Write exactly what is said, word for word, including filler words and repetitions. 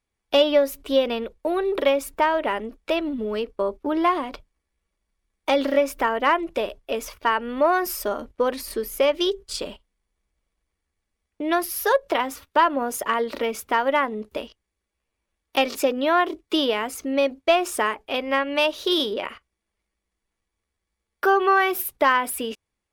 Ellos tienen un restaurante muy popular. El restaurante es famoso por su ceviche. Nosotras vamos al restaurante. El señor Díaz me besa en la mejilla. ¿Cómo estás,